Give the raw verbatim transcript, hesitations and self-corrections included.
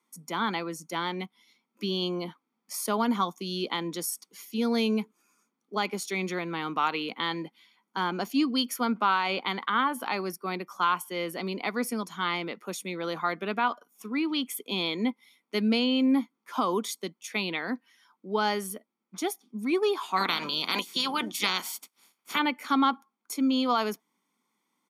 done. I was done being so unhealthy and just feeling like a stranger in my own body. And um, a few weeks went by, and as I was going to classes, I mean, every single time it pushed me really hard, but about three weeks in, the main coach, the trainer, was just really hard on me. And he would just kind of come up to me while I was